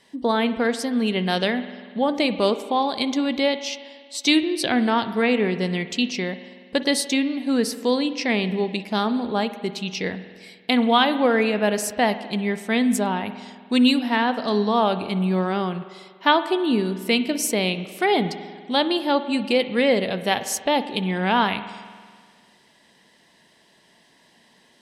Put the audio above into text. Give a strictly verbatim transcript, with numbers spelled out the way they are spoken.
Blind person lead another, won't they both fall into a ditch? Students are not greater than their teacher, but the student who is fully trained will become like the teacher. And why worry about a speck in your friend's eye when you have a log in your own? How can you think of saying, "Friend, let me help you get rid of that speck in your eye,"